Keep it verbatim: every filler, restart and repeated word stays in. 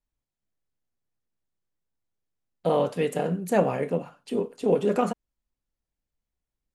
哦，对，咱再玩一个吧。就就我觉得刚才